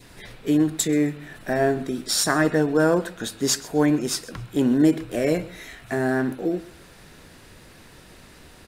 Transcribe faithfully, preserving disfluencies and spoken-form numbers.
into uh, the cyber world, because this coin is in mid-air. Um, all